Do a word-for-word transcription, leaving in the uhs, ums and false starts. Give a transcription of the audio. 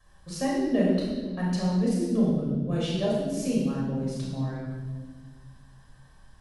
Send a note and tell Missus Norman why she doesn't see my boys tomorrow.